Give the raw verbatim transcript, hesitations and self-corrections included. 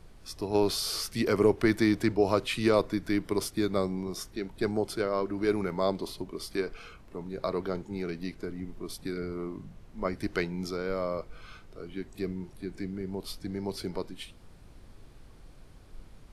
z toho, z té Evropy, ty, ty bohatší a ty, ty prostě na, s těm, těm moc já důvěru nemám, to jsou prostě pro mě arrogantní lidi, kteří prostě mají ty peníze a takže k těm, těm ty mi moc, ty mi moc sympatiční.